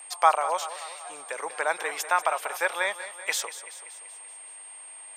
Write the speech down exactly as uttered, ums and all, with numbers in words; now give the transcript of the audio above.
Espárragos interrumpe la entrevista para ofrecerle eso.